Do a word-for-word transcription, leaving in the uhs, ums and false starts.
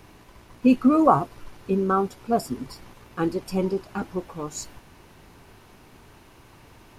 He grew up in Mount Pleasant and attended Applecross.